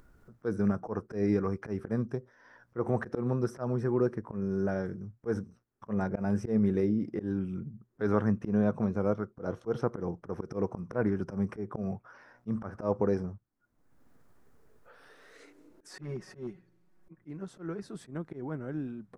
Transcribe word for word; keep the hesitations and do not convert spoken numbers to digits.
pues de una corte ideológica diferente, pero como que todo el mundo estaba muy seguro de que con la, pues, con la ganancia de Milei el peso argentino iba a comenzar a recuperar fuerza, pero, pero fue todo lo contrario. Yo también quedé como impactado por eso. Sí, sí. Y no solo eso, sino que, bueno, él